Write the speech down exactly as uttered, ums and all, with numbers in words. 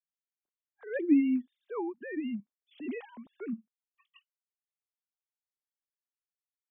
Rabi sau ɗari shi ne hamsin.